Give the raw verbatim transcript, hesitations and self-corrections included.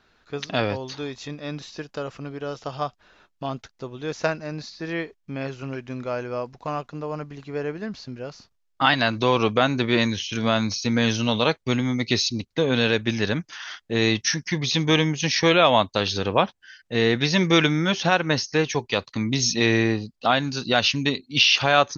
Kız Evet. olduğu için endüstri tarafını biraz daha mantıklı buluyor. Sen endüstri mezunuydun galiba. Bu konu hakkında bana bilgi verebilir misin biraz? Aynen doğru. Ben de bir endüstri mühendisliği mezunu olarak bölümümü kesinlikle önerebilirim. Ee, çünkü bizim bölümümüzün şöyle avantajları var. Ee, bizim bölümümüz her mesleğe çok yatkın. Biz e, aynı ya şimdi iş hayatında